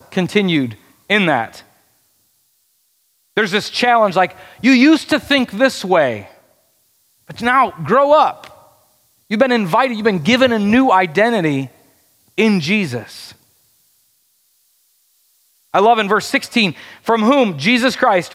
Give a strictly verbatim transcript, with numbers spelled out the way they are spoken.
continued in that. There's this challenge like, you used to think this way, but now grow up. You've been invited, you've been given a new identity in Jesus. I love in verse sixteen, from whom, Jesus Christ,